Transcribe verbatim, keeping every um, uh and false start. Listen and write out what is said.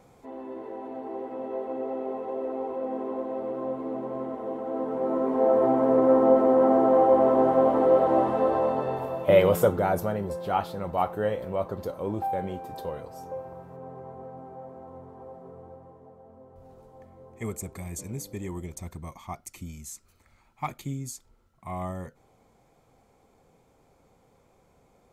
Hey, what's up guys? My name is Josh Enobakare and welcome to Olufemi Tutorials. Hey, what's up guys? In this video we're going to talk about hotkeys. Hotkeys are